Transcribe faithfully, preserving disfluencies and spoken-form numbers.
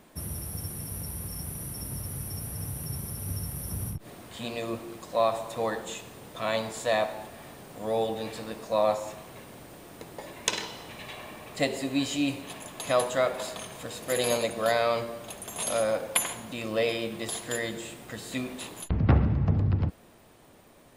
Kinu cloth torch, pine sap rolled into the cloth. Tetsubishi caltrops for spreading on the ground, uh, delay, discourage pursuit.